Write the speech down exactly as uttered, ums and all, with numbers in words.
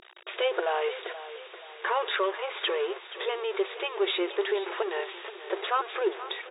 Stabilized. Cultural history clearly distinguishes between the fullness, the plum fruit,